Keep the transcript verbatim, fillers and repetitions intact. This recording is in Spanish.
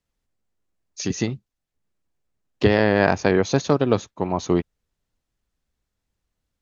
Sí, sí. ¿Qué hace? Yo sé sobre los como su